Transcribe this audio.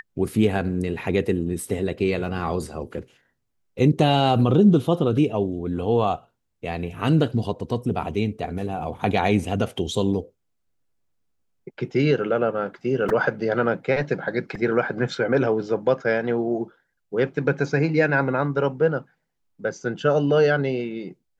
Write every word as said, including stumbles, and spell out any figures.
وفيها من الحاجات الاستهلاكيه اللي انا عاوزها وكده. انت مريت بالفتره دي، او اللي هو يعني عندك مخططات لبعدين تعملها، او حاجه عايز هدف توصل له؟ كتير. لا لا انا كتير الواحد يعني انا كاتب حاجات كتير الواحد نفسه يعملها ويظبطها يعني و... وهي بتبقى تساهيل يعني من عند ربنا. بس ان شاء الله يعني